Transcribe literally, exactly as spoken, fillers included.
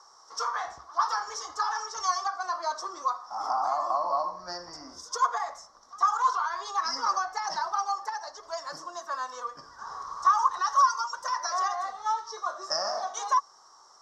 Stupid! What a mission? Tell them mission you're going to be a two me. How many? Stupid! Tell us what I'm going to tell you. I'm going to tell you as soon as I'm here. Tell and I don't want to tell you.